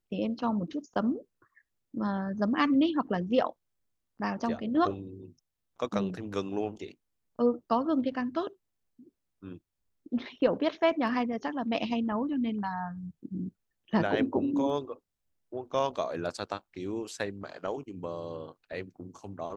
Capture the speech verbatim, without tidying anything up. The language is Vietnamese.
thì em cho một chút giấm mà giấm ăn ấy hoặc là rượu vào trong Dạ. cái nước. Gừng, có cần Ừ. thêm gừng luôn không chị? ừ có gừng thì càng tốt. Ừ. Hiểu biết phết nhờ, hay là chắc là mẹ hay nấu cho nên là ừ, là Là cũng em cũng cũng có cũng có gọi là sao ta, kiểu xem mẹ nấu nhưng mà em cũng không rõ